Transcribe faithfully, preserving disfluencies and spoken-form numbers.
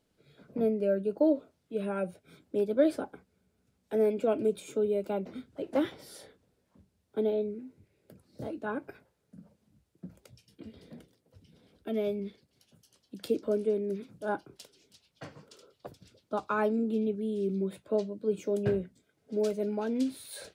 And then there you go. You have made a bracelet. And then do you want me to show you again like this? And then like that. And then you keep on doing that. But I'm going to be most probably showing you more than once.